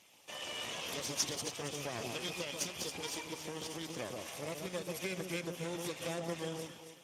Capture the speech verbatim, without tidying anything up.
Let's get the first foul. Let me go. Attempt to push the first free throw. But I think that this game, the game of moves, the foul moves.